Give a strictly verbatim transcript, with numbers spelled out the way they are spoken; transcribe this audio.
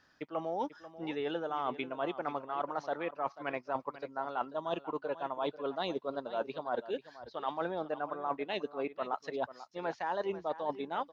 டிப்ளமோவும் இதை எழுதலாம் அப்படின்ற மாதிரி இப்ப நமக்கு நார்மலா சர்வே டிராஃப்ட்மேன் எக்ஸாம் கொடுத்திருந்தாங்கல்ல அந்த மாதிரி கொடுக்கறதுக்கான வாய்ப்புகள் தான் இதுக்கு வந்து அதிகமா இருக்கு. ஸோ நம்மளுமே வந்து என்ன பண்ணலாம் அப்படின்னா இதுக்கு வெயிட் பண்ணலாம். சரியா? நம்ம சேலரின்னு பார்த்தோம் அப்படின்னா